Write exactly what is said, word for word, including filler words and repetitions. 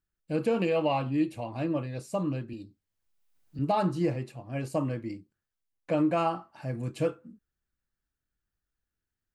又將你嘅話語藏喺我哋嘅心裏邊，唔單止係藏喺心裏邊，更加係活出